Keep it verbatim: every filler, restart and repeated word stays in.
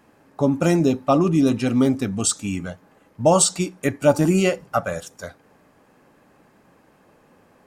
Comprende paludi leggermente boschive, boschi e praterie aperte.